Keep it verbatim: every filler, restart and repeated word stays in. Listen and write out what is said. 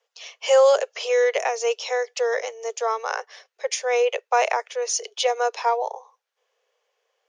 Hill appeared as a character in the drama, portrayed by actress Gemma Powell.